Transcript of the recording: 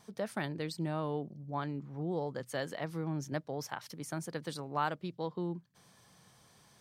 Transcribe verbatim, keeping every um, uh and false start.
different. There's no one rule that says everyone's nipples have to be sensitive. There's a lot of people who